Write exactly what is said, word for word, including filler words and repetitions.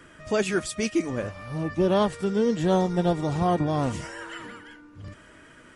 Pleasure of speaking with. Uh, good afternoon, gentlemen of the hard line.